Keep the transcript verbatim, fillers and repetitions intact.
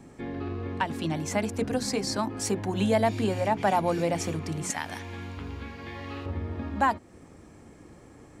Al finalizar este proceso, se pulía la piedra para volver a ser utilizada.